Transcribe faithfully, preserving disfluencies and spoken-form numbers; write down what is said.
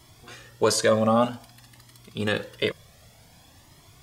What's going on? You know, it